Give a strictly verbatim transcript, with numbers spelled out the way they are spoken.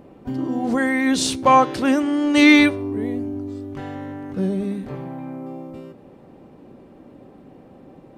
The way your sparkling earrings play.